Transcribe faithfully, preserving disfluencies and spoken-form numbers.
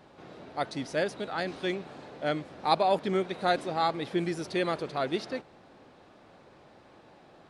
aktiv selbst mit einbringen, ähm, aber auch die Möglichkeit zu haben, ich finde dieses Thema total wichtig.